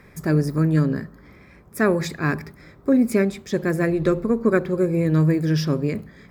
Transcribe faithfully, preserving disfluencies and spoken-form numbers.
zostały zwolnione. Całość akt policjanci przekazali do prokuratury rejonowej w Rzeszowie